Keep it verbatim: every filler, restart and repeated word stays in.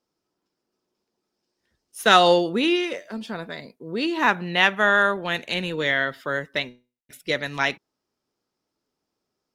So we, I'm trying to think, we have never went anywhere for Thanksgiving. Like,